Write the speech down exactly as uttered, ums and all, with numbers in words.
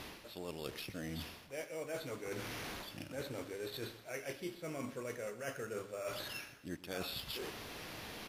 That's a little extreme. That, oh, that's no good. Yeah. That's no good. It's just, I, I keep some of them for like a record of... Uh, Your tests.